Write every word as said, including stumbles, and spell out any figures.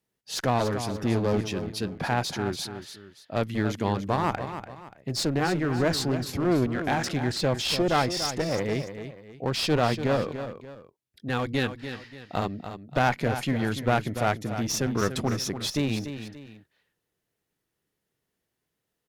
scholars and theologians and pastors of years gone by. And so now you're wrestling through and you're asking yourself, should I stay or should I go? Now again, um, back a few years back, in fact, in December of twenty sixteen,